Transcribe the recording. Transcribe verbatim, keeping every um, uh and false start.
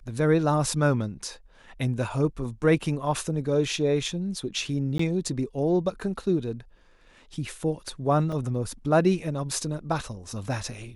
the very last moment, in the hope of breaking off the negotiations which he knew to be all but concluded, he fought one of the most bloody and obstinate battles of that age.